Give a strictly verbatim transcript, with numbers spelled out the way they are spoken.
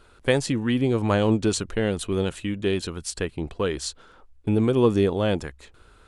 Fancy reading of my own disappearance within a few days of its taking place, in the middle of the Atlantic.